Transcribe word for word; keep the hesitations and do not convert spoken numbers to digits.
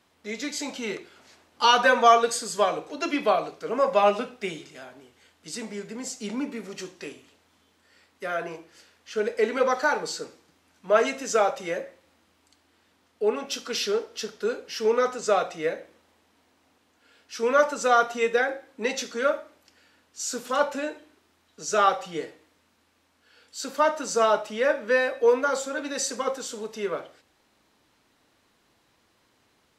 Diyeceksin ki Adem varlıksız varlık. O da bir varlıktır ama varlık değil yani. Bizim bildiğimiz ilmi bir vücut değil. Yani şöyle elime bakar mısın? Mahiyeti zatiye, onun çıkışı çıktı, şuunat-ı zatiye. Şuunat-ı zatiyeden ne çıkıyor? Sıfat-ı zatiye. Sıfat-ı zatiye ve ondan sonra bir de sıfat-ı subutiye var.